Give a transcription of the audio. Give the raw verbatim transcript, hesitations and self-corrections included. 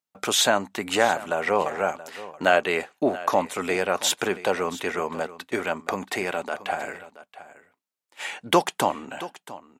procentig jävla röra när det okontrollerat sprutar runt i rummet ur en punkterad artär. Doktorn